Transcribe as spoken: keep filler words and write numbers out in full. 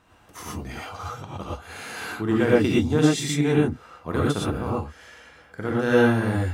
부럽네요. 우리가 이 년 쉬기는 어려웠잖아요. 그런데